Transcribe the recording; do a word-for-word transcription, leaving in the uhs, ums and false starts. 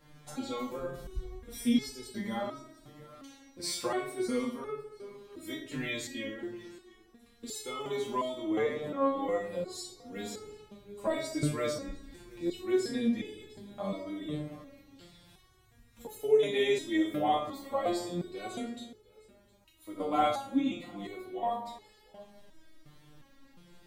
is over, the feast has begun, the strife is over, victory is here, the stone is rolled away and our Lord has risen. Christ is risen, he is risen indeed. Hallelujah. For forty days we have walked with Christ in the desert. For the last week we have walked